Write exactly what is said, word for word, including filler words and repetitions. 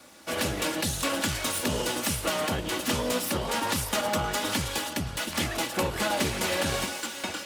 Zostań tu, zostań i pokochaj mnie.